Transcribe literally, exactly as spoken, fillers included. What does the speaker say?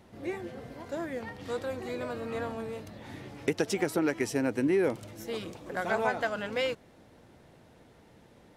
Bien, todo bien, todo tranquilo, me atendieron muy bien. ¿Estas chicas son las que se han atendido? Sí, pero acá falta con el médico.